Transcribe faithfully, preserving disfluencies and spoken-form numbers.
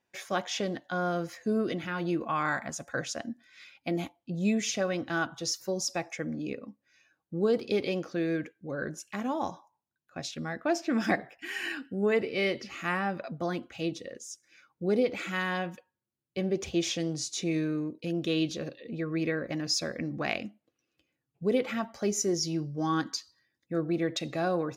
reflection of who and how you are as a person, and you showing up just full spectrum you. Would it include words at all? Question mark, question mark. Would it have blank pages? Would it have invitations to engage a, your reader in a certain way? Would it have places you want your reader to go or